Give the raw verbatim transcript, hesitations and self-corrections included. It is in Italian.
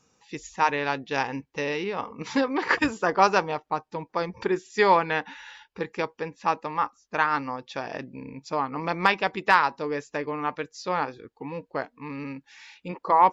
fissare la gente. Io, a me questa cosa mi ha fatto un po' impressione perché ho pensato, ma strano, cioè, mh, insomma, non mi è mai capitato che stai con una persona, cioè, comunque mh, in coppia.